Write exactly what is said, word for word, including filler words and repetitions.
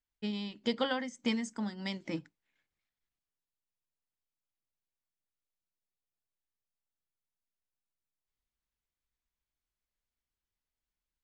Eh, ¿qué colores tienes como en mente?